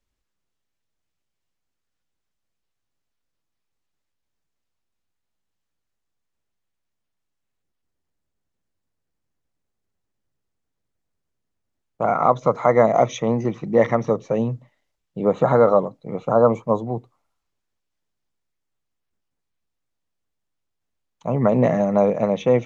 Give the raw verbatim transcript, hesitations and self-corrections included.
فأبسط حاجة قفشة ينزل في الدقيقة خمسة وتسعين، يبقى في حاجة غلط، يبقى في حاجة مش مظبوطة. أيوة، مع إن أنا أنا شايف